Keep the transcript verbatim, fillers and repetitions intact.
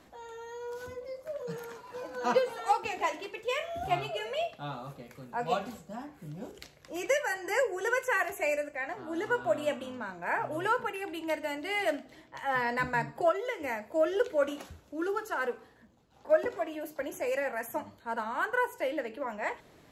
Just, okay, I'll keep it here. Can you give me? Ah, okay, cool. Okay. What is that? Can you? இது வந்து உலவச்சாறு செய்யறதுக்கான உலவ பொடி அப்படிம்பாங்க. உலவ பொடி அப்படிங்கிறது வந்து நம்ம கொல்லுங்க கொல்லு பொடி உலவச்சாறு கொல்லு பொடி யூஸ் பண்ணி செய்யற ரசம். அது ஆந்திரா ஸ்டைல்ல வைக்குவாங்க.